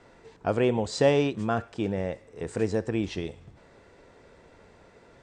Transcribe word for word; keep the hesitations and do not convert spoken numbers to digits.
Avremo sei macchine fresatrici